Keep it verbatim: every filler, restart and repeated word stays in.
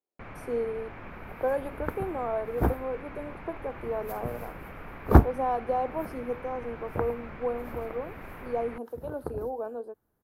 Sí, pero yo creo que no, a ver, yo tengo, yo tengo expectativas, la verdad. O sea, ya de por sí G T A cinco fue un buen juego y hay gente que lo sigue jugando, o sea,